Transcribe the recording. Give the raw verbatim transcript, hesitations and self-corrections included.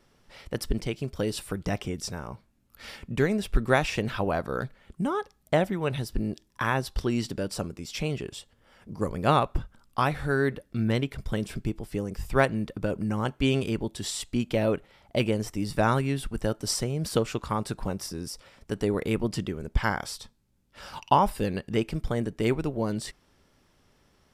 that's been taking place for decades now. During this progression, however, not everyone has been as pleased about some of these changes. Growing up, I heard many complaints from people feeling threatened about not being able to speak out against these values without the same social consequences that they were able to do in the past. Often, they complained that they were the ones